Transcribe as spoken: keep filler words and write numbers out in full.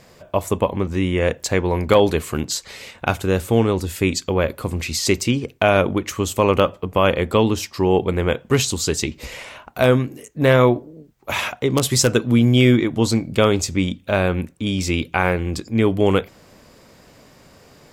off the bottom of the uh, table on goal difference after their four nil defeat away at Coventry City, uh, which was followed up by a goalless draw when they met Bristol City. Um, now, it must be said that we knew it wasn't going to be um, easy, and Neil Warnock